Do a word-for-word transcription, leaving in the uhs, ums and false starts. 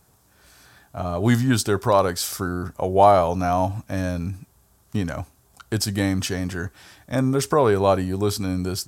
Uh, we've used their products for a while now, and, you know, it's a game changer. And there's probably a lot of you listening to this